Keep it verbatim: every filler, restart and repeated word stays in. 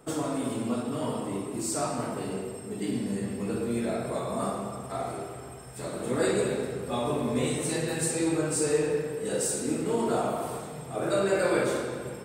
હિંમત ન હતી કિસ્સા માટે મીટિંગને મુલતવી રાખવામાં આવી. ચાલો જોડાઈ ગયું. તો આપણું મેઇન સેન્ટેન્સ કયું બનશે? Yes, you no doubt. હવે તમને ખબર છે